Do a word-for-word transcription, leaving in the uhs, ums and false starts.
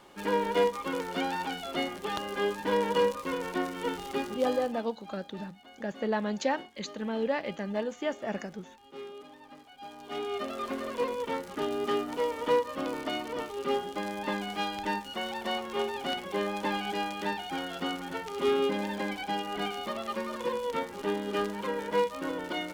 Erdialdean dago kokatuta, Gaztela-Mantxa, Extremadura eta Andaluzia zeharkatuz.